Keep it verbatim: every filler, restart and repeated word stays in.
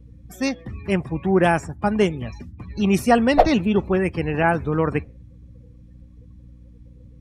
en futuras pandemias. Inicialmente, el virus puede generar dolor de